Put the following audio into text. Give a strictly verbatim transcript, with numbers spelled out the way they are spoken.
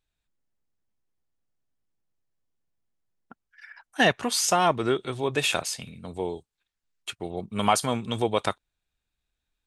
É, pro sábado eu eu vou deixar assim, não vou, tipo, vou- no máximo eu não vou botar